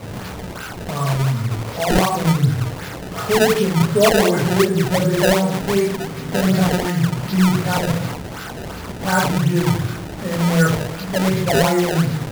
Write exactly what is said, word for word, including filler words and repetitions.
um, often quick and thorough with it because they don't take things out of these kind of packages in their N H Y and